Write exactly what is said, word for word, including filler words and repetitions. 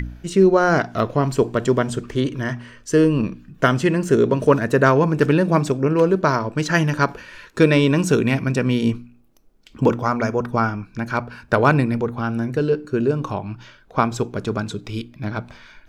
ที่ชื่อว่าความสุขปัจจุบันสุทธินะซึ่งตามชื่อหนังสือบางคนอาจจะเดาว่ามันจะเป็นเรื่องความสุขล้วนๆหรือเปล่าไม่ใช่นะครับคือในหนังสือเนี่ยมันจะมีบทความหลายบทความนะครับแต่ว่าหนึ่งในบทความนั้นก็คือเรื่องของความสุขปัจจุบันสุทธินะครับ